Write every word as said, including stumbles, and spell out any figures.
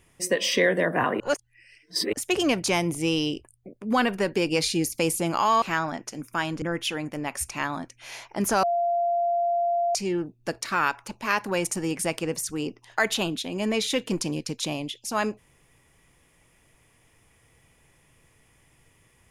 that share their values. Speaking of Gen Z, one of the big issues facing all talent and finding nurturing the next talent. And so to the top, to pathways to the executive suite are changing, and they should continue to change. So I'm